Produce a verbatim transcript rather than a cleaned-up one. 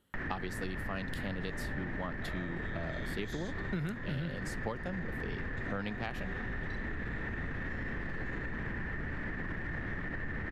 obviously find candidates who want to uh, save the world mm-hmm. and mm-hmm. support them with a burning passion.